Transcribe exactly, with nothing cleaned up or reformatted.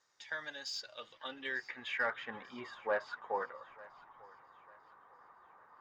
Terminus of under construction east-west corridor.